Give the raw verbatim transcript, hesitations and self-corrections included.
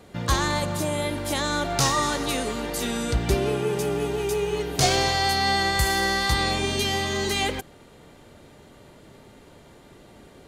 I can count on you to be there.